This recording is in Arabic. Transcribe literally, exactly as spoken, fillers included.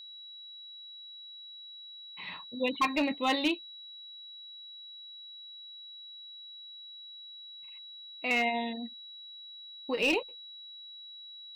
والحاج متولي. آه. وايه؟